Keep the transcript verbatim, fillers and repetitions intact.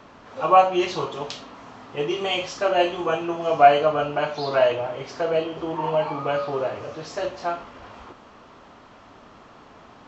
अब आप ये सोचो, यदि मैं x का वैल्यू वन लूँगा, y का वन बाय फोर आएगा, x का वैल्यू टू लूँगा, टू बाय फोर आएगा। तो इससे अच्छा